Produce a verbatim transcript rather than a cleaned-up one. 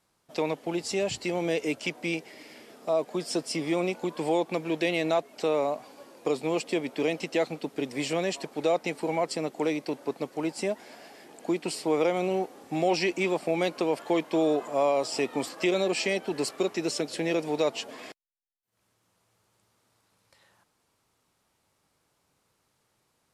Полиция ще имаме екипи, които са цивилни, които водят наблюдение над празнуващи абитуриенти, тяхното придвижване. Ще подават информация на колегите от Пътна полиция, които своевременно може и в момента, в който се констатира нарушението, да спрат и да санкционират водача.